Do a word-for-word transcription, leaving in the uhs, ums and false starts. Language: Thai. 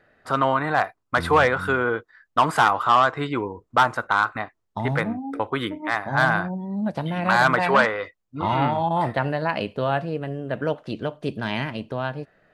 สโนว์นี่แหละมาอืช่วยก็คือมน้องสาวเขาอะที่อยู่บ้านสตาร์กเนี่ยอ๋อที่เป็นตัวผู้หญิงอ่าอ๋ออ่าจำได้แล้วขี่ม้าจำได้แล้วมาช่วยอือ๋อมผมจำได้ละไอตัวที่มันแบบโรคจิตโรคจิตหน่อยนะไอตัวที่